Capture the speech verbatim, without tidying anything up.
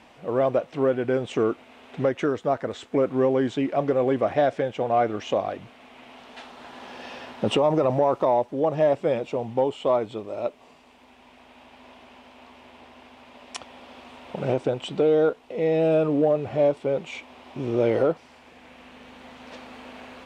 around that threaded insert to make sure it's not going to split real easy. I'm going to leave a half inch on either side. And so I'm going to mark off one half inch on both sides of that. One half inch there and one half inch there.